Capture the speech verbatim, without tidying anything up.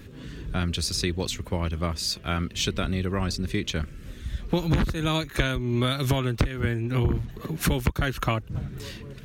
um, just to see what's required of us, um, should that need arise in the future. What, what's it like um, uh, volunteering or for the Coast Guard?